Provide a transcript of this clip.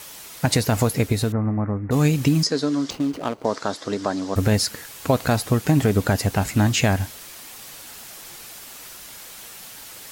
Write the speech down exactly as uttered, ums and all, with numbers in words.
Acesta a fost episodul numărul doi din sezonul cinci al podcastului Banii Vorbesc, podcastul pentru educația ta financiară.